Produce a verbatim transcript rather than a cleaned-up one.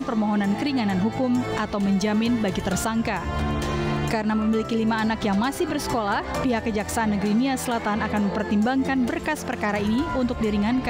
permohonan keringanan hukum atau menjamin bagi tersangka. Karena memiliki lima anak yang masih bersekolah, pihak Kejaksaan Negeri Nia Selatan akan mempertimbangkan berkas perkara ini untuk diringankan.